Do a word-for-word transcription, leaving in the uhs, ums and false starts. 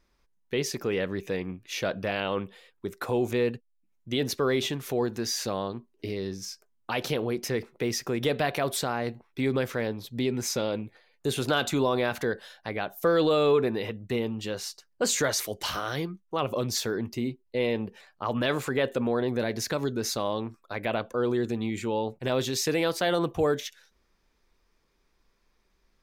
basically everything shut down with COVID. The inspiration for this song is I can't wait to basically get back outside, be with my friends, be in the sun. This was not too long after I got furloughed, and it had been just a stressful time, a lot of uncertainty. And I'll never forget the morning that I discovered this song. I got up earlier than usual, and I was just sitting outside on the porch,